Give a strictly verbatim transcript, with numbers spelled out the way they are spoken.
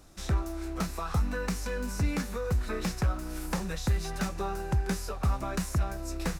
Beim Verhandeln sind sie wirklich tough. Um der Schicht aber bis zur Arbeitszeit. Sie